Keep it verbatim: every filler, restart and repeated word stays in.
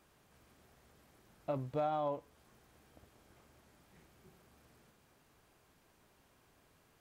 about